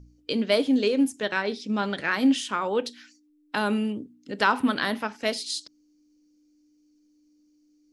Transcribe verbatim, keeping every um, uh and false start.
in welchen Lebensbereich man reinschaut, ähm, darf man einfach feststellen,